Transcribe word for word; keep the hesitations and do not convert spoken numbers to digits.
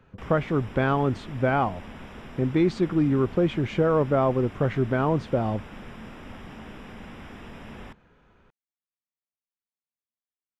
pressure balance valve. And basically you replace your Sharrow valve with a pressure balance valve.